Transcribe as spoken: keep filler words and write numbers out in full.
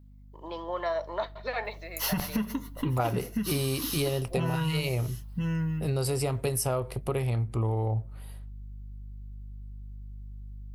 Ninguna, no lo necesitaríamos. Vale, y, y en el tema de, no sé si han pensado que, por ejemplo,